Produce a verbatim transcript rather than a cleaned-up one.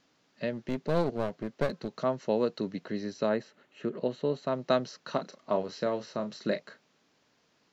and people who are prepared to come forward to be criticised should also sometimes cut ourselves some slack